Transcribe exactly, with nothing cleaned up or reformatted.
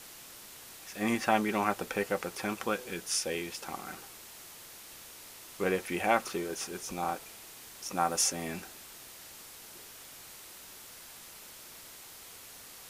Anytime you don't have to pick up a template, it saves time. But if you have to, it's it's not it's not a sin.